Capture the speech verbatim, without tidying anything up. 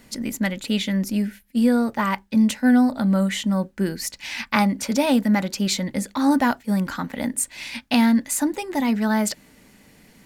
In these meditations, you feel that internal emotional boost. And today, the meditation is all about feeling confidence. And something that I realized